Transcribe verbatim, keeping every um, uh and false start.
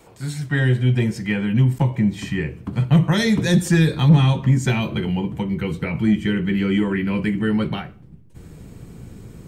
Just experience new things together, new fucking shit. All right, that's it. I'm out. Peace out. Like a motherfucking Cub Scout. Please share the video. You already know. Thank you very much. Bye.